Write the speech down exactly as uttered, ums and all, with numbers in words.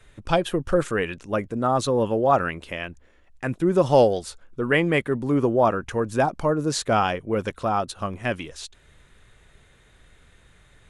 The pipes were perforated like the nozzle of a watering can, and through the holes, the rainmaker blew the water towards that part of the sky where the clouds hung heaviest.